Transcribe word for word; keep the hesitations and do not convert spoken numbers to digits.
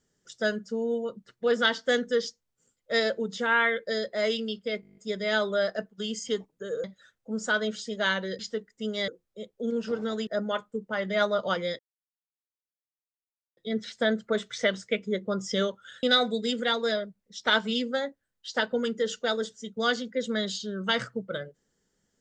Portanto, depois às tantas, uh, o Jar, uh, a Amy, que é a tia dela, a polícia, uh, começado a investigar isto que tinha um jornalista, a morte do pai dela. Olha, entretanto, depois percebe-se o que é que lhe aconteceu. No final do livro, ela está viva, está com muitas sequelas psicológicas, mas vai recuperando.